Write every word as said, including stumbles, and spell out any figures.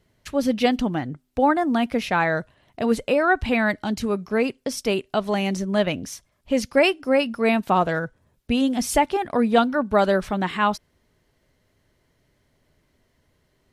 was a gentleman born in Lancashire and was heir apparent unto a great estate of lands and livings, his great-great-grandfather being a second or younger brother from the house